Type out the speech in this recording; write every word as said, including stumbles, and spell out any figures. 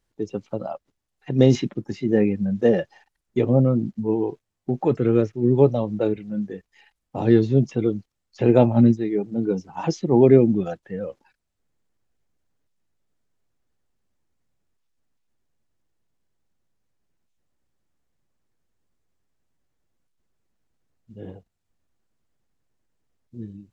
그래서 팬맨십부터 시작했는데 영어는 뭐 웃고 들어가서 울고 나온다 그러는데 아, 요즘처럼 절감하는 적이 없는 것은 할수록 어려운 것 같아요. 네. 음.